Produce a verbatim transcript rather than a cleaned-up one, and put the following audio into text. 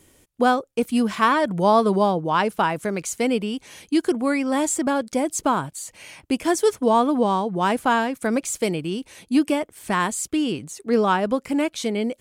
Well, if you had wall-to-wall Wi-Fi from Xfinity, you could worry less about dead spots. Because with wall-to-wall Wi-Fi from Xfinity, you get fast speeds, reliable connection in